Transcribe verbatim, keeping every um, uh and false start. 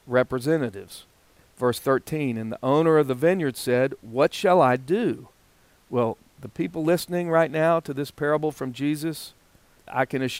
representatives. Verse thirteen, and the owner of the vineyard said, what shall I do? Well, the people listening right now to this parable from Jesus, I can assure